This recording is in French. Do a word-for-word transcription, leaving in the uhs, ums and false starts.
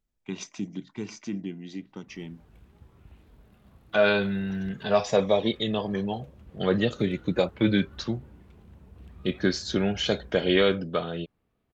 Quel style de, quel style de musique toi tu aimes? Euh, alors ça varie énormément. On va dire que j'écoute un peu de tout et que selon chaque période, ben,